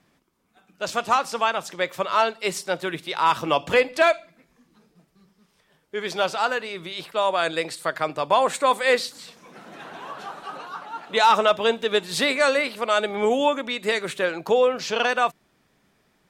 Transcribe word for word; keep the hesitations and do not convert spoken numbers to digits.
Das fatalste Weihnachtsgebäck von allen ist natürlich die Aachener Printe. Wir wissen das alle, die, wie ich glaube, ein längst verkannter Baustoff ist. Die Aachener Printe wird sicherlich von einem im Ruhrgebiet hergestellten Kohlenschredder